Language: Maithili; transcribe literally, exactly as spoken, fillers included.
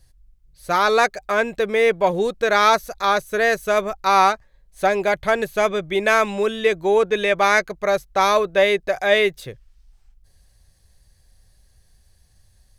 सालक अन्तमे बहुत रास आश्रयसभ आ सङ्गठनसभ बिना मूल्य गोद लेबाक प्रस्ताव दैत अछि।